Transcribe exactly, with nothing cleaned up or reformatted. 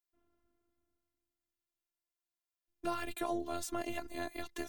Det er ikke alle som er enige i at det